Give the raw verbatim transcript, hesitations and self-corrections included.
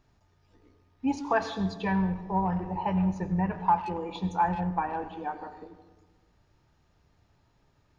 These questions generally fall under the headings of Metapopulations Island Biogeography.